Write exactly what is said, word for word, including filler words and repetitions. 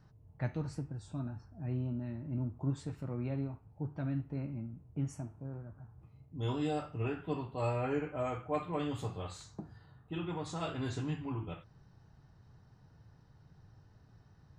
catorce personas ahí en, en un cruce ferroviario justamente en, en San Pedro de la Paz. Me voy a retrotraer a cuatro años atrás. ¿Qué es lo que pasaba en ese mismo lugar?